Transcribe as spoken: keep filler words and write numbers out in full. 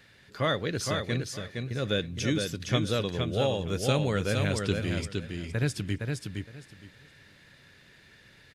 Car, wait a car, second. Wait a second. You know that you juice know that, that comes juice out of the wall. That somewhere that has to be. That has to be. That has to be. That has to be.